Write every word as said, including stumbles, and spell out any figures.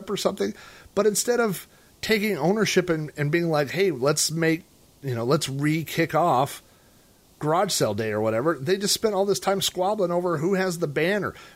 or something. But instead of taking ownership and, and being like, hey, let's make, you know, let's re-kick off Garage Sale Day or whatever, they just spent all this time squabbling over who has the banner.